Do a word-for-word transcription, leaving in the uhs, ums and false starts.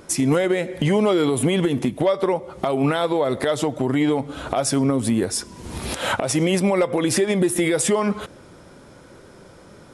diecinueve y uno de dos mil veinticuatro, aunado al caso ocurrido hace unos días. Asimismo, la Policía de Investigación